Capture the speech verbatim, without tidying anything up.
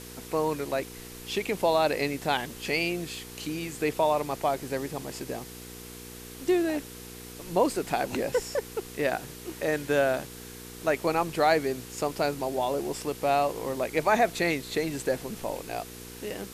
my phone, and like shit can fall out at any time. Change, keys, they fall out of my pockets every time I sit down. Do they? Most of the time, yes. Yeah. And uh, like when I'm driving, sometimes my wallet will slip out, or like if I have change, change is definitely falling out. Yeah.